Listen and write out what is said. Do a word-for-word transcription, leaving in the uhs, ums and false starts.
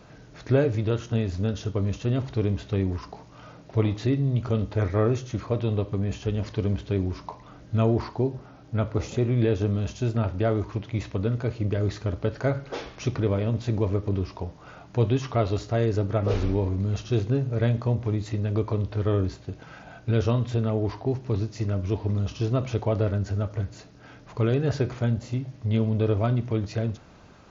W tle widoczne jest wnętrze pomieszczenia, w którym stoi łóżko. Policyjni kontrterroryści wchodzą do pomieszczenia, w którym stoi łóżko. Na łóżku, na pościeli leży mężczyzna w białych krótkich spodenkach i białych skarpetkach, przykrywający głowę poduszką. Poduszka zostaje zabrana z głowy mężczyzny ręką policyjnego kontrterrorysty. Leżący na łóżku w pozycji na brzuchu mężczyzna przekłada ręce na plecy. W kolejnej sekwencji nieumundurowani policjanci